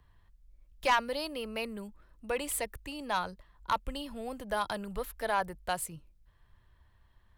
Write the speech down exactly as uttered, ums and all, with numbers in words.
ਕੈਮਰੇ ਨੇ ਮੈਨੂੰ ਬੜੀ ਸਖਤੀ ਨਾਲ ਆਪਣੀ ਹੋਂਦ ਦਾ ਅਨੁਭਵ ਕਰਾ ਦਿੱਤਾ ਸੀ.